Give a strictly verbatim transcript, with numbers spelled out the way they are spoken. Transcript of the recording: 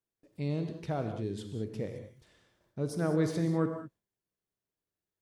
and cottages with a K. Let's not waste any more